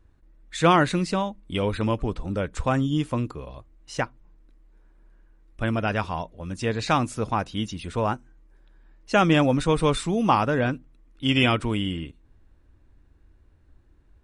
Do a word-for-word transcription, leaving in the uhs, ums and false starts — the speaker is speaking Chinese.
十二生肖有什么不同的穿衣风格？下。朋友们大家好，我们接着上次话题继续说完。下面我们说说属马的人一定要注意